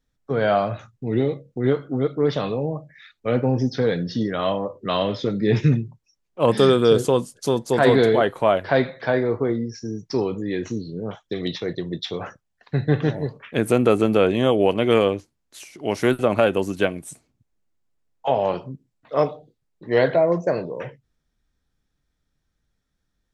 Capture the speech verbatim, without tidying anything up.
对啊，我就我就我就我就想说，我在公司吹冷气，然后然后顺便哦，对对对，顺做做做做开个外快。开开个会议室做自己的事情啊，真不错，真不错。哦，哎，真的真的，因为我那个我学长他也都是这样子。哦，啊，原来大家都这样子哦。